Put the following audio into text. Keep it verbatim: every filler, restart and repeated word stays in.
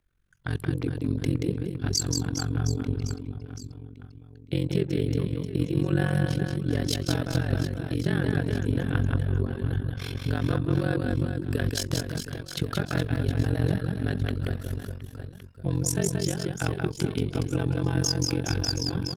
atudde ku ntebe asoma amawulire. Entebe eno eri mu langi ya kipaapaali era nga erina amagulu ana, ng'amagulu abiri ga kitaka kyokka abiri amalala maddugavu. Omusajja akutte empapula mu maaso ge asoma